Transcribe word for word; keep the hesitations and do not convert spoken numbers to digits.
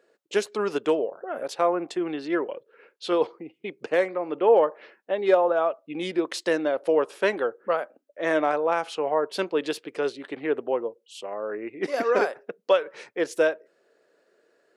just through the door. Right. That's how in tune his ear was. So he banged on the door and yelled out, "You need to extend that fourth finger." Right. And I laughed so hard simply just because you can hear the boy go, "Sorry." Yeah, right. But it's that